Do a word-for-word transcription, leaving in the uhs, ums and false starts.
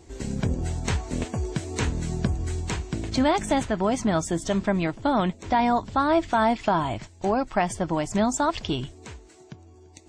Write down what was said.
To access the voicemail system from your phone, dial five five five or press the voicemail soft key.